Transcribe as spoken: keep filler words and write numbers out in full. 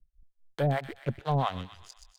Bag applies.